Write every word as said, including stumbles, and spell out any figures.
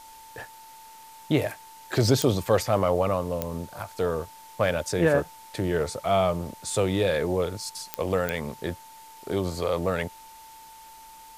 Yeah, because this was the first time I went on loan after playing at City yeah. for two years. Um, so yeah, it was a learning. It it was a learning